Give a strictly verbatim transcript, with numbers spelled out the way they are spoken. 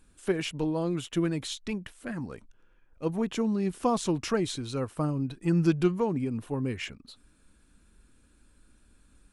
fish belongs to an extinct family, of which only fossil traces are found in the Devonian formations.